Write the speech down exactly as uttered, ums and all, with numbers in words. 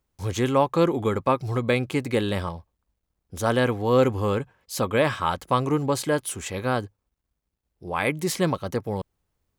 म्हजें लॉकर उगडपाक म्हूण बँकेत गेल्लें हांव, जाल्यार वरभर सगळे हात पांगरून बसल्यात सुशेगाद. वायट दिसलें म्हाका तें पळोवन.